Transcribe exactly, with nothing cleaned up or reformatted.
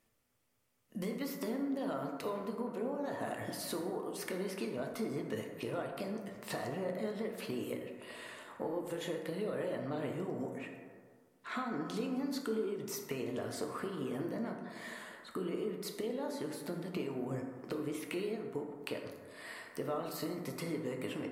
Vi bestämde att om det går bra det här så ska vi skriva tio böcker, varken färre eller fler, och försöka göra en varje år. Handlingen skulle utspelas och skeendena skulle utspelas just under det år då vi skrev boken. Det var alltså inte tio böcker som vi